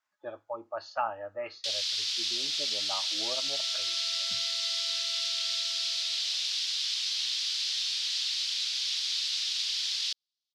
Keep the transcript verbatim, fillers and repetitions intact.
per poi passare ad essere presidente della Warner Premier.